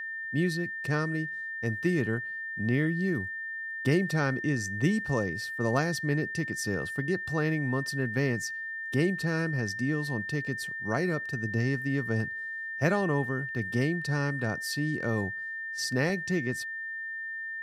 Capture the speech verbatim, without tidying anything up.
music, comedy, and theater near you. Game Time is the place for the last-minute ticket sales. Forget planning months in advance. Game Time has deals on tickets right up to the day of the event. Head on over to game time dot co. Snag tickets